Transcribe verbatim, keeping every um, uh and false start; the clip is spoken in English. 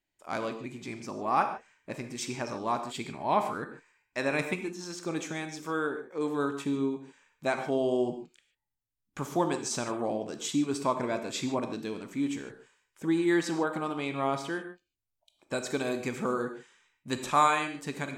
I like Mickie James a lot. I think that she has a lot that she can offer. And then I think that this is going to transfer over to that whole performance center role that she was talking about that she wanted to do in the future. Three years of working on the main roster, that's going to give her the time to kind of